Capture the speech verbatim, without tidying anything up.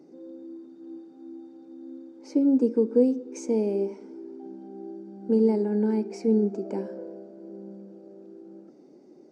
Sündigu kõik see, millel on aeg sündida.